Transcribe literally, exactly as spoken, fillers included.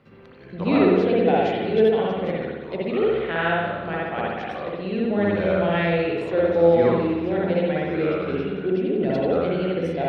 You, think about it, you as an entrepreneur, if you didn't have my podcast, if you weren't in my circle, if you weren't getting my free education, would you know any of this stuff